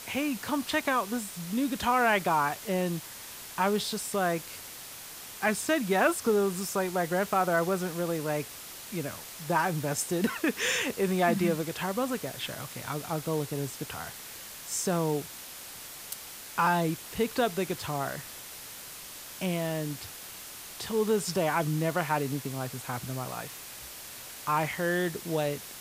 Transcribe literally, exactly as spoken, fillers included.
hey, come check out this new guitar I got. And I was just like, I said yes, because it was just like my grandfather. I wasn't really like, you know, that invested in the idea mm-hmm. of a guitar, but I was like, yeah, sure. Okay. I'll, I'll go look at his guitar. So I picked up the guitar, and till this day, I've never had anything like this happen in my life. I heard what